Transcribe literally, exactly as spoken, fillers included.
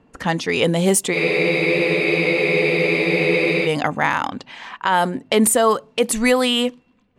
country in the history being around. Um, and so it's really